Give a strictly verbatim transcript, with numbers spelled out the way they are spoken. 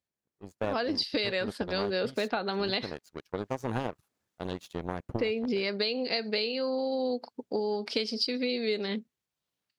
is that Olha a in diferença, meu Deus, nineties, coitada da mulher. Switch, well, it doesn't have an H D M I port. Entendi, é bem, é bem o, o que a gente vive, né?